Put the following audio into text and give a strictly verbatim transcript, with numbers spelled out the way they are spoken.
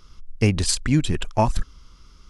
A disputed author.